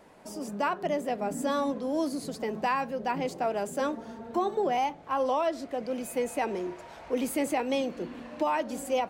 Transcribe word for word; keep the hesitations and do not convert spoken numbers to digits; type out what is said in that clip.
Da preservação, do uso sustentável, da restauração, como é a lógica do licenciamento. O licenciamento pode ser